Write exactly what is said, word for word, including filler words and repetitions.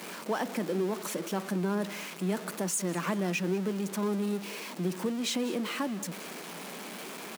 وأكد أن وقف إطلاق النار يقتصر على جنوب الليطاني لكل شيء حد.